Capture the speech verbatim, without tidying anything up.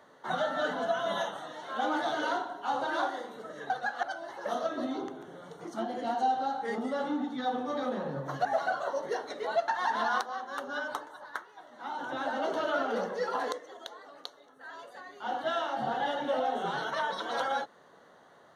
मैंने क्या कहा था? उनका भी बिचिया उनको क्यों ले रहे हो? अच्छा